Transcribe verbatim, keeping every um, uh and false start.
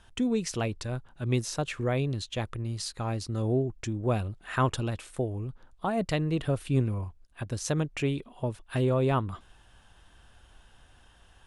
Two weeks later, amid such rain as Japanese skies know all too well how to let fall, I attended her funeral at the cemetery of Aoyama.